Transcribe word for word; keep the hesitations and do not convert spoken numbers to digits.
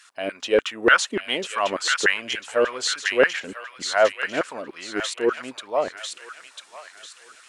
And yet you rescued me from a strange and perilous situation. You have benevolently restored me to life.